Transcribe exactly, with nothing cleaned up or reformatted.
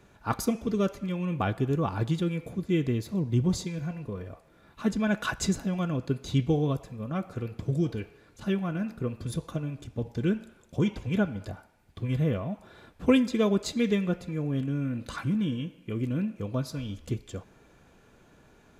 악성 코드 같은 경우는 말 그대로 악의적인 코드에 대해서 리버싱을 하는 거예요. 하지만 같이 사용하는 어떤 디버거 같은 거나 그런 도구들, 사용하는 그런 분석하는 기법들은 거의 동일합니다. 동일해요. 포렌식하고 침해 대응 같은 경우에는 당연히 여기는 연관성이 있겠죠.